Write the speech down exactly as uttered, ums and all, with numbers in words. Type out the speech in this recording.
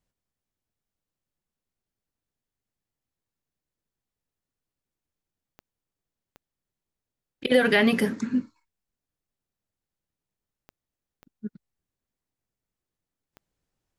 Vida orgánica.